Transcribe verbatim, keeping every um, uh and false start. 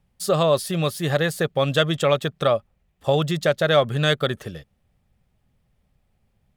ଉଣେଇଶ ଶହ ଅଶି ମସିହାରେ ସେ ପଞ୍ଜାବୀ ଚଳଚ୍ଚିତ୍ର 'ଫୌଜୀ ଚାଚା'ରେ ଅଭିନୟ କରିଥିଲେ ।